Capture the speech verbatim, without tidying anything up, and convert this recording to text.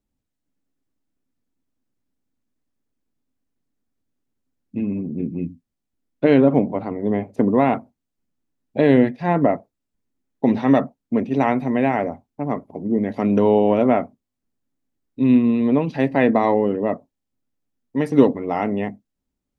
อืมอืมอืมเออแล้วผมขอทำได้ไหมสมมติว่าเออถ้าแบบผมทำแบบเหมือนที่ร้านทำไม่ได้หรอถ้าแบบผมอยู่ในคอนโดแล้วแบบอืมมันต้องใช้ไฟเบาหรือแบบไม่สะดวกเหมือนร้านเงี้ย